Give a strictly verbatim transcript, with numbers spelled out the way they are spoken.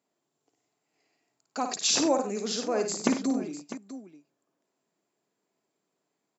как черный выживает с дедулей